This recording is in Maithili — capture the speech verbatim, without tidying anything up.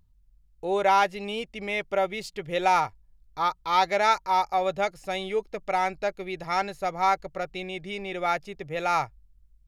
ओ राजनीतिमे प्रविष्ट भेलाह आ आगरा आ अवधक संयुक्त प्रान्तक विधानसभाक प्रतिनिधि निर्वाचित भेलाह।